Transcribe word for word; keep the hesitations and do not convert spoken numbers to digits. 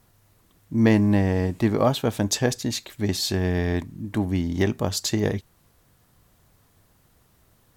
Men øh, det vil også være fantastisk, hvis øh, du vil hjælpe os til at